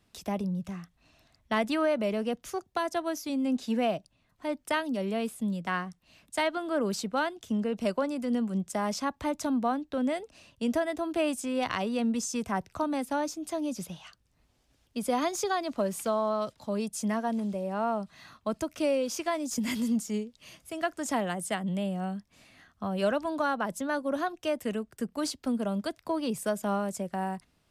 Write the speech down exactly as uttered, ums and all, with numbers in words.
기다립니다. 라디오의 매력에 푹 빠져볼 수 있는 기회 활짝 열려 있습니다. 짧은 글 오십 원, 긴 글 백 원이 드는 문자 샵 팔천 번 또는 인터넷 홈페이지 아이엠비씨 닷컴에서 신청해 주세요. 이제 한 시간이 벌써 거의 지나갔는데요. 어떻게 시간이 지났는지 생각도 잘 나지 않네요. 어, 여러분과 마지막으로 함께 들, 듣고 싶은 그런 끝곡이 있어서 제가